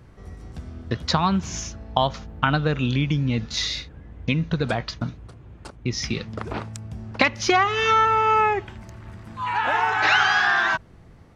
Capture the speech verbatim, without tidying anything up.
The chance of another leading edge into the batsman is here. Catch it!